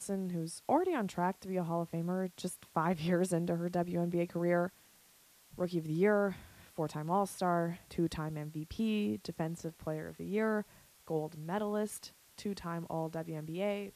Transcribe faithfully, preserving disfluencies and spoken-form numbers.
who's already on track to be a Hall of Famer just five years into her W N B A career. Rookie of the Year, four-time All-Star, two-time M V P, Defensive Player of the Year, gold medalist, two-time All W N B A,